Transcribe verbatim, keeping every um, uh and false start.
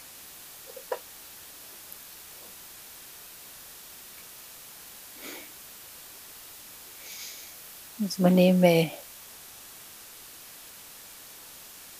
Dus wanneer wij